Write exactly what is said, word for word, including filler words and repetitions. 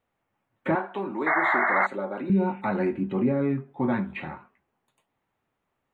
Kato luego se trasladaría a la editorial Kōdansha.